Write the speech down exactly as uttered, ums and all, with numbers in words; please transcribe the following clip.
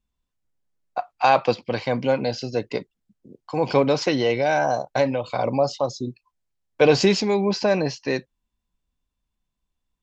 Ah, pues por ejemplo en esos de que como que uno se llega a enojar más fácil. Pero sí, sí me gustan, este,